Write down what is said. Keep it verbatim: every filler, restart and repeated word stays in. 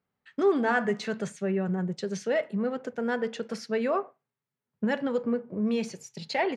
Ну, надо чё-то своё, надо чё-то своё. И мы вот это "надо чё-то своё", наверно, вот мы месяц встречались.